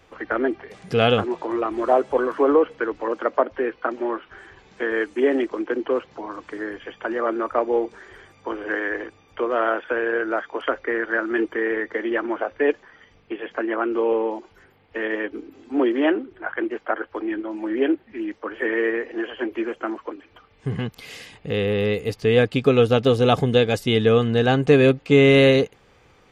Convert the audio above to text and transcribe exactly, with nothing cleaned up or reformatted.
lógicamente. Claro. Estamos con la moral por los suelos, pero por otra parte estamos eh, bien y contentos porque se está llevando a cabo pues eh, todas eh, las cosas que realmente queríamos hacer y se están llevando eh, muy bien, la gente está respondiendo muy bien y por ese, en ese sentido estamos contentos. eh, estoy aquí con los datos de la Junta de Castilla y León delante, veo que